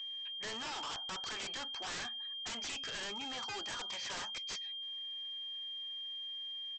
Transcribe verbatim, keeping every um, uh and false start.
Le nombre après les deux points indique le numéro d'artefact